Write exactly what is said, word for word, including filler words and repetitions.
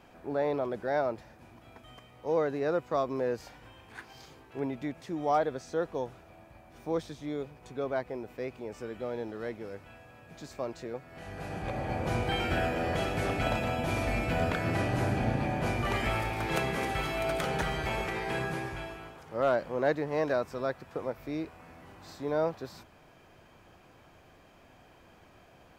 laying on the ground. Or the other problem is when you do too wide of a circle, it forces you to go back into faking instead of going into regular, which is fun too. All right, when I do handouts, I like to put my feet, just, you know, just